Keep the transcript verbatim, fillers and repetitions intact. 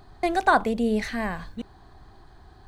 ฉันก็ตอบดีๆค่ะ